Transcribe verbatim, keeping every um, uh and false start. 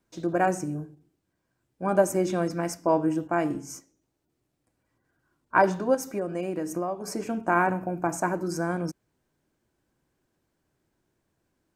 do Brasil, uma das regiões mais pobres do país. As duas pioneiras logo se juntaram com o passar dos anos